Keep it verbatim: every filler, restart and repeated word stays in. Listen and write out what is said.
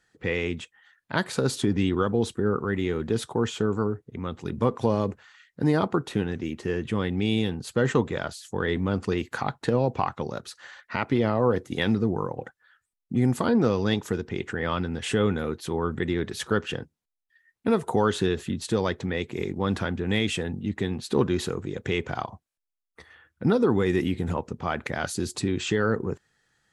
page, access to the Rebel Spirit Radio Discourse server, a monthly book club, and the opportunity to join me and special guests for a monthly Cocktail Apocalypse happy hour at the end of the world. You can find the link for the Patreon in the show notes or video description. And of course, if you'd still like to make a one-time donation, you can still do so via PayPal. Another way that you can help the podcast is to share it with